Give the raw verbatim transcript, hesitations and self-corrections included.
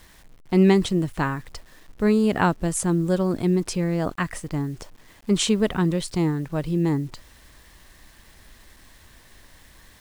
and mention the fact, bringing it up as some little immaterial accident, and she would understand what he meant.